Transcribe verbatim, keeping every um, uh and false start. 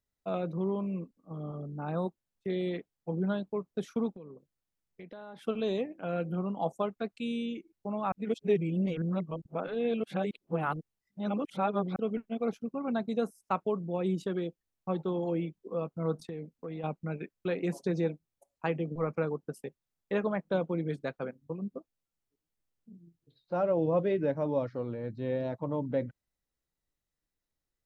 আহ, ধরুন আহ, নায়ক যে অভিনয় করতে শুরু করলো, এটা আসলে আহ, ধরুন অফারটা কি কোনো আদিবাসীদের বিল নেই, এমনি বা এ লোক স্বাভাবিক মানে আন- এ নামক স্বাভাবিকভাবে অভিনয় করা শুরু করবে, নাকি জাস্ট সাপোর্ট বয় হিসেবে হয়তো ওই আহ, আপনার হচ্ছে ওই আপনার স্টেজের সাইডে ঘোরাফেরা করতেছে, এরকম একটা পরিবেশ দেখাবেন বলুন তো? স্যার ওভাবেই দেখাবো আসলে, যে এখনো